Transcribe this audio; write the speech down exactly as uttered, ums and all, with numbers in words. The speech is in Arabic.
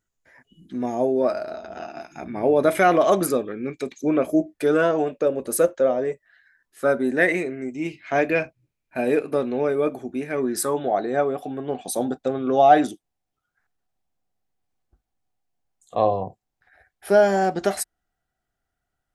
ما هو ما هو ده فعل أقذر، إن أنت تكون أخوك كده وأنت متستر عليه. فبيلاقي إن دي حاجة هيقدر إن هو يواجهه بيها ويساومه عليها وياخد منه الحصان بالثمن اللي هو عايزه. اه. فبتحصل